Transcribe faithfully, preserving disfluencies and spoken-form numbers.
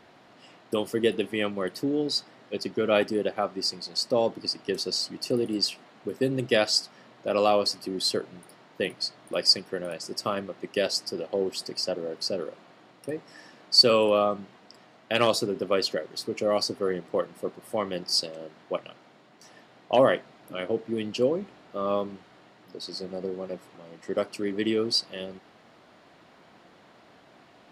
Don't forget the VMware tools. It's a good idea to have these things installed because it gives us utilities within the guest that allow us to do certain things, like synchronize the time of the guest to the host, et cetera, et cetera. Okay, so um, and also the device drivers, which are also very important for performance and whatnot. All right, I hope you enjoyed. Um, this is another one of my introductory videos, and